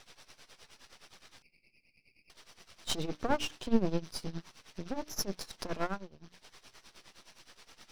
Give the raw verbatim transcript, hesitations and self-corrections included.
Черепашки ниндзя двадцать вторая